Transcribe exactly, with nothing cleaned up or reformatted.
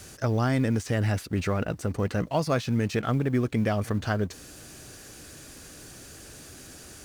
a line in the sand has to be drawn at some point in time. Also, I should mention, I'm going to be looking down from time to time